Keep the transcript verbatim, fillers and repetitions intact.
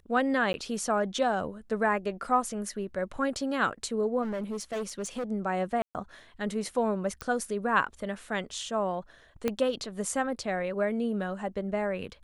One night he saw Joe, the ragged crossing sweeper, pointing out to a woman whose face was hidden by a veil, and whose form was closely wrapped in a French shawl, the gate of the cemetery where Nemo had been buried.